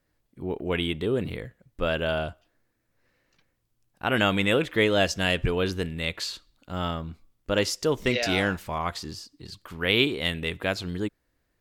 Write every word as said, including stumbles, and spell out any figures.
what are you doing here? But uh, I don't know. I mean, they looked great last night, but it was the Knicks. Um, but I still think yeah. De'Aaron Fox is, is great, and they've got some really